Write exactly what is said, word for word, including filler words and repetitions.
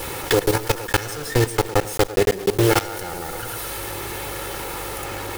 Tornato a casa senza far sapere nulla a Tamara.